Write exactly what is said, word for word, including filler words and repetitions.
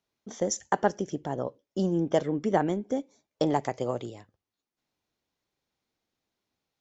Entonces ha participado ininterrumpidamente en la categoría.